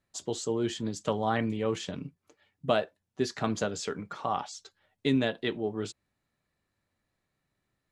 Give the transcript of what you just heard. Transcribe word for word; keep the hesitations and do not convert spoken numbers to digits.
possible solution is to lime the ocean, but this comes at a certain cost in that it will result